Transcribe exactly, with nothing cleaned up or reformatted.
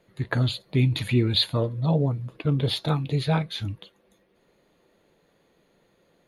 because the interviewers felt no one would understand his accent.